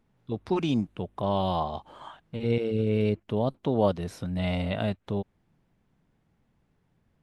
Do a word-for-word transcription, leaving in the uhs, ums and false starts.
とプリンとか、えーと、あとはですね、えっと、